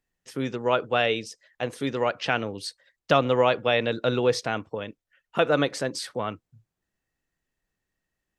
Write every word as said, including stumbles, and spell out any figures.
through the right ways and through the right channels, done the right way in a, a lawyer standpoint. Hope that makes sense, Juan.